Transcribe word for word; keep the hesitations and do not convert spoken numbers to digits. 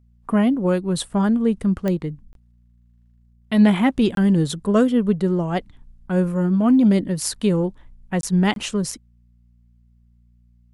Grant work was finally completed, and the happy owners gloated with delight over a monument of skill as matchless